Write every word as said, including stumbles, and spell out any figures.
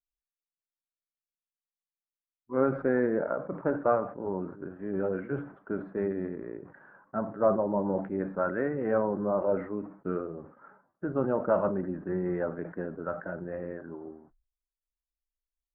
Ouais, c'est à peu près ça. Faut dire juste que c'est un plat normalement qui est salé et on en rajoute euh, des oignons caramélisés avec euh, de la cannelle ou